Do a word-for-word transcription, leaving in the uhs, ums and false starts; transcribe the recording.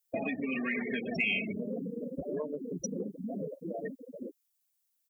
Coming from the ring fifteen.